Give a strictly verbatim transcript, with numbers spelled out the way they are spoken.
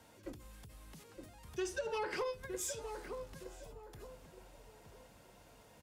There's no more coins! There's no more coins!